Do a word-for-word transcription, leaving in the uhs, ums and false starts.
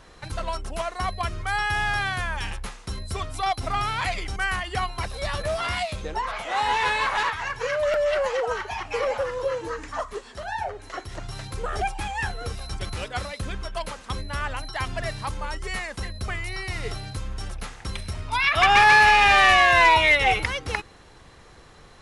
ตลอดทัวร์รับวันแม่สุดเซอร์ไพรส์แม่ย่องมาเที่ยวด้วยเดี๋ยวนะจะเกิดอะไรขึ้นก็ต้องมาทำนาหลังจากไม่ได้ทำมายี่สิบปี